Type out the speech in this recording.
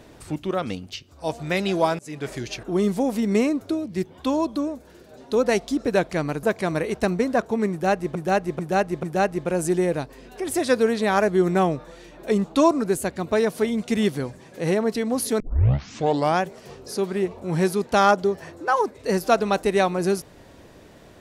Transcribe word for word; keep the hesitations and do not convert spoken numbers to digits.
futuramente. Of many ones in the future. O envolvimento de todo toda a equipe da Câmara, da Câmara e também da comunidade, comunidade, comunidade, comunidade brasileira, quer seja de origem árabe ou não, em torno dessa campanha foi incrível. É realmente emocionante falar sobre um resultado, não resultado material, mas resultado